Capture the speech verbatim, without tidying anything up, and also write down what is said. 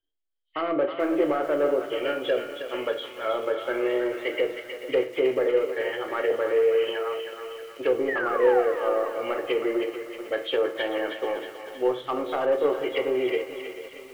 हाँ, बचपन की बात अलग होती है ना। जब हम बच अ, बचपन में क्रिकेट देख के ही बड़े होते हैं। हमारे बड़े या जो भी हमारे अ, उम्र के भी बच्चे होते हैं, तो वो हम सारे तो क्रिकेट ही देखते हैं।